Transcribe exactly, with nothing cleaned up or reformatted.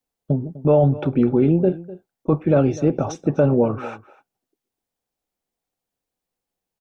Born to be Wild, popularisé par Steppenwolf.